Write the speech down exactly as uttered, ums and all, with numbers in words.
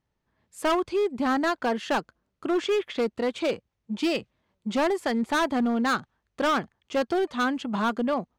સૌથી ધ્યાનાકર્ષક કૃષિ ક્ષેત્ર છે, જે જળ સંસાધનોના ત્રણ ચતુર્થાંશ ભાગનો